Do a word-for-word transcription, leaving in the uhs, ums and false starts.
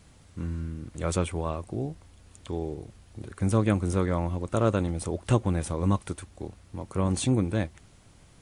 음, 여자 좋아하고 또 근석이 형 근석이 형하고 따라다니면서 옥타곤에서 음악도 듣고 뭐 그런 친구인데